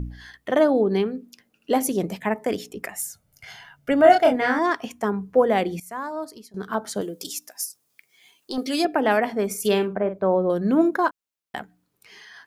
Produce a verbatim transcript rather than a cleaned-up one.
reúnen las siguientes características. Primero que nada, están polarizados y son absolutistas. Incluye palabras de siempre, todo, nunca.